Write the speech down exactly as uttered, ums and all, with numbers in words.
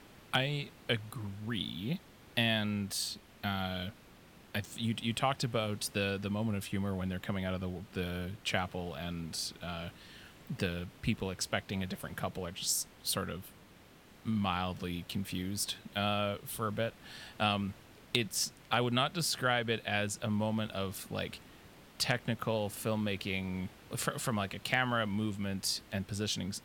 I agree, and uh, I th- you you talked about the, the moment of humor when they're coming out of the the chapel and uh, the people expecting a different couple are just sort of mildly confused uh, for a bit. Um, it's I would not describe it as a moment of like technical filmmaking fr- from like a camera movement and positioning